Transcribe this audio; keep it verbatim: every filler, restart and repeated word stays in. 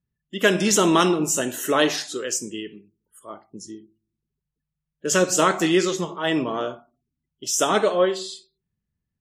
Wie kann dieser Mann uns sein Fleisch zu essen geben? Fragten sie. Deshalb sagte Jesus noch einmal, ich sage euch,